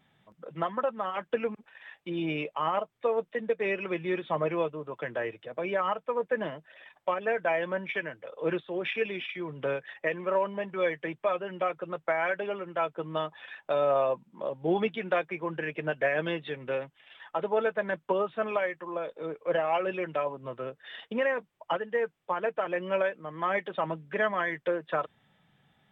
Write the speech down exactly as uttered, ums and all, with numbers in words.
നമ്മുടെ നാട്ടിലും ഈ ആർത്തവത്തിന്റെ പേരിൽ വലിയൊരു സമരവും അതും ഇതൊക്കെ ഉണ്ടായിരിക്കും. അപ്പൊ ഈ ആർത്തവത്തിന് പല ഡയമെൻഷൻ ഉണ്ട്. ഒരു സോഷ്യൽ ഇഷ്യൂ ഉണ്ട്, എൻവറോൺമെന്റുമായിട്ട് ഇപ്പൊ അത് ഉണ്ടാക്കുന്ന പാഡുകൾ ഉണ്ടാക്കുന്ന ഭൂമിക്ക് ഉണ്ടാക്കിക്കൊണ്ടിരിക്കുന്ന ഡാമേജ് ഉണ്ട്. അതുപോലെ തന്നെ പേഴ്സണൽ ആയിട്ടുള്ള ഒരാളിൽ ഉണ്ടാവുന്നത്, ഇങ്ങനെ അതിന്റെ പല തലങ്ങളെ നന്നായിട്ട് സമഗ്രമായിട്ട് ചർച്ച